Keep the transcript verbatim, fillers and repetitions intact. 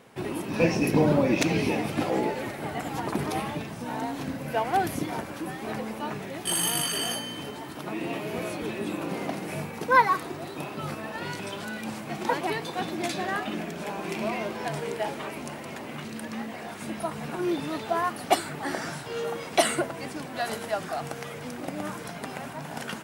Restez bons et génial. Vers là aussi. Voilà. Mathieu, tu crois qu'il est pas là? C'est quoi? On ne veut pas. Qu'est-ce que vous l'avez fait encore?